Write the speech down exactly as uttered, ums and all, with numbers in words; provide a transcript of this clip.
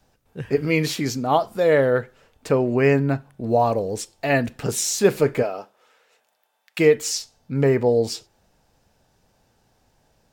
It means she's not there to win Waddles, and Pacifica gets Mabel's